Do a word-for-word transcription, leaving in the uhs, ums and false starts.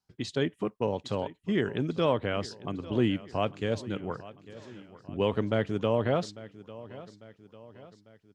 State football talk here in the Doghouse on the Bleed Podcast Network. Welcome back to the Doghouse.